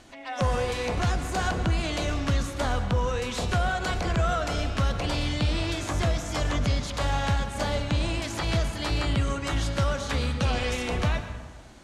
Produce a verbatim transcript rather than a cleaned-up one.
Ой, подзабыли мы с тобой, что на крови поклялись. Все, сердечко, отзовись, если любишь, то женись.